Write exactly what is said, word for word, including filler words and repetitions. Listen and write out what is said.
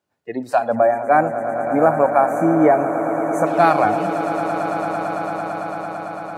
Jadi bisa Anda bayangkan, inilah lokasi yang sekarang